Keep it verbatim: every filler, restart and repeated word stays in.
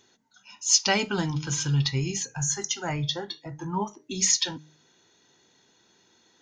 Stabling facilities are situated at the north-eastern